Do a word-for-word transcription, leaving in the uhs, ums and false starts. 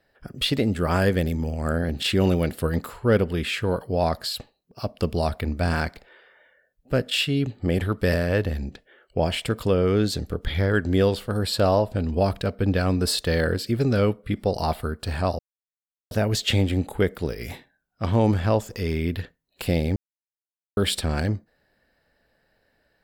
She didn't drive anymore, and she only went for incredibly short walks up the block and back. But she made her bed and washed her clothes and prepared meals for herself and walked up and down the stairs, even though people offered to help. That was changing quickly. A home health aide came first time.